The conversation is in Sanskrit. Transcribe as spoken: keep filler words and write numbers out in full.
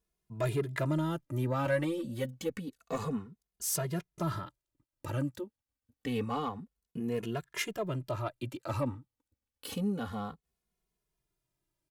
बहिर्गमनात् निवारणे यद्यपि अहं सयत्नः, परन्तु ते मां निर्लक्षितवन्तः इति अहं खिन्नः।